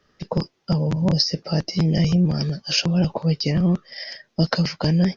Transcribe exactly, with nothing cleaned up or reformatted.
ariko abo bose Padiri Nahimana ashobora kubageraho bakavugana